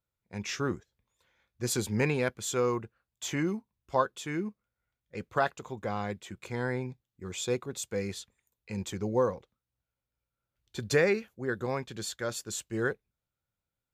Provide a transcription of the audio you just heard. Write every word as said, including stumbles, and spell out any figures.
and truth. This is mini episode two, part two, a practical guide to carrying your sacred space into the world. Today, we are going to discuss the spirit,